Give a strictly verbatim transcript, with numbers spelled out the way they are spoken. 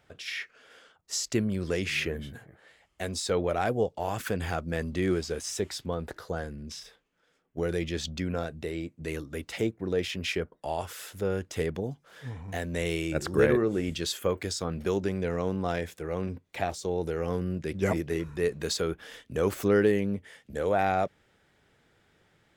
much stimulation. And so what I will often have men do is a six month cleanse where they just do not date. They they take relationship off the table, mm-hmm. and they That's literally great. just focus on building their own life, their own castle, their own, they, yep. they, they, they, they, so no flirting, no app.